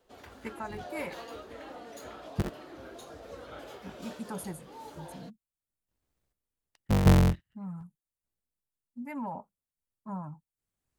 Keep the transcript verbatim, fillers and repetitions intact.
ってかれて、意図せずですね。うん。でも、うん。